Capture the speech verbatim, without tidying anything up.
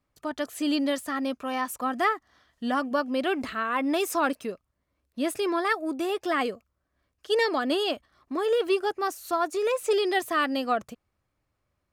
पटक सिलिन्डर सार्ने प्रयास गर्दा लगभग मेरो ढाड नै सड्कियो। यसले मलाई उदेक लायो किनभने मैले विगतमा सजिलै सिलिन्डर सार्ने गर्थेँ।